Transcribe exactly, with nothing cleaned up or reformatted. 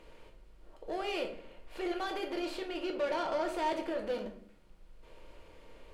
ओए फिल्मा दे दृश्य मिगी बड़ा असैह्ज करदे न।